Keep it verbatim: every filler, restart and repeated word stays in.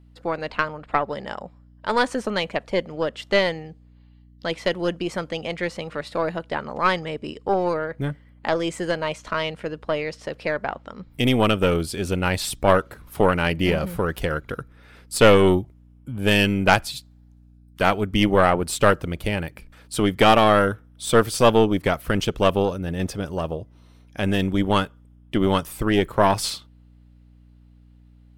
born, the town would probably know. Unless it's something kept hidden, which then, like I said, would be something interesting for story hook down the line, maybe. Or yeah. at least is a nice tie-in for the players to care about them. Any one of those is a nice spark for an idea mm-hmm. for a character. So then that's that would be where I would start the mechanic. So we've got our surface level, we've got friendship level, and then intimate level. And then we want, do we want three across